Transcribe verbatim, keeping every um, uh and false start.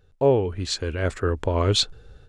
"Oh," he said after a pause,